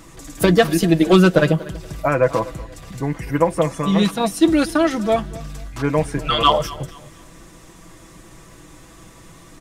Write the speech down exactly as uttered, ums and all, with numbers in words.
Faites gaffe s'il a des grosses attaques. Hein. Ah d'accord. Donc je vais lancer un singe. Il est sensible le singe ou pas? Je vais lancer. Non, non, je crois.